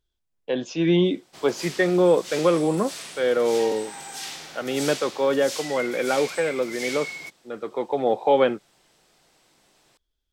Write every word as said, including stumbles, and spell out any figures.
El C D, pues sí tengo, tengo algunos, pero a mí me tocó ya como el, el auge de los vinilos, me tocó como joven.